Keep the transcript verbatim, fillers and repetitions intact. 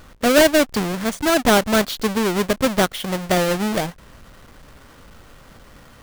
The weather, too, has no doubt much to do with the production of diarrhea.